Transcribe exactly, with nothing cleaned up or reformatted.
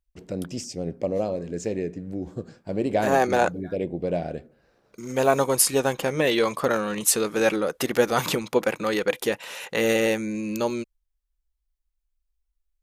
importantissima nel panorama delle serie T V americane e Eh, me quindi l'ho la- dovuta recuperare. Me l'hanno consigliato anche a me, io ancora non ho iniziato a vederlo, ti ripeto anche un po' per noia perché ehm, non,